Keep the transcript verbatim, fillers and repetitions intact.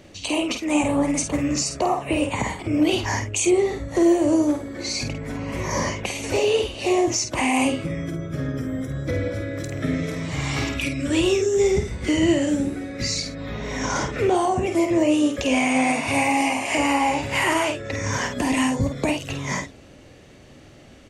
Strange little and spin the story, and we choose to feel this pain, and we lose more than we gain. But I will break